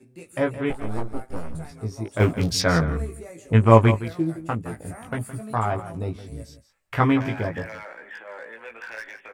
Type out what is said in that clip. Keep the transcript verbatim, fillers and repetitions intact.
Every Olympic Games is the opening ceremony, involving two hundred twenty-five nations coming together